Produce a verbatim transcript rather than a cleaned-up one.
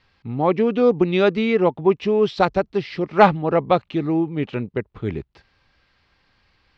موجودٕ بنیٲدی رۄقبہٕ چھُ ستھ ہتھ تہٕ شُراہ مربع کلومیٹرن پٮ۪ٹھ پھہلِتھ۔